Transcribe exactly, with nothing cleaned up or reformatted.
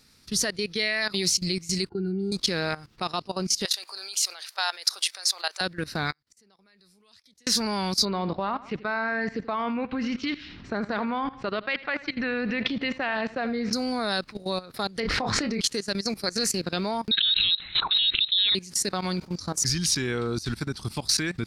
plus à des guerres, il y a aussi de l'exil économique euh, par rapport à une situation économique. Si on n'arrive pas à mettre du pain sur la table, enfin, c'est normal de vouloir quitter son, son endroit. C'est pas, c'est pas un mot positif, sincèrement. Ça doit pas être facile de, de quitter sa, sa maison pour, enfin, d'être forcé de quitter sa maison. Enfin, ça, c'est vraiment. L'exil, c'est vraiment une contrainte. L'exil, c'est, euh, c'est le fait d'être forcé, d'être